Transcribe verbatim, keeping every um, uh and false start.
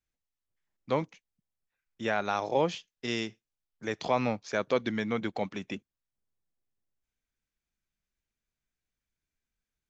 Donc, il y a la roche et les trois noms. C'est à toi de maintenant de compléter.